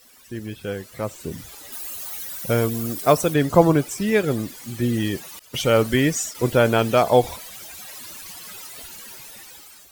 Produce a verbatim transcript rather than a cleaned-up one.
ziemlich äh, krass sind. Ähm, außerdem kommunizieren die Shelbys untereinander auch